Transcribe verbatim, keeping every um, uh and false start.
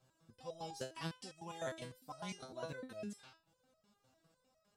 polos, activewear, and fine leather goods.